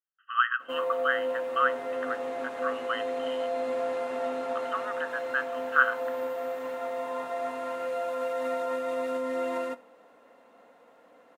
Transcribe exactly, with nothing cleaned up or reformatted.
I had locked away his mind secret and throw away the key. Absorbed in this mental task.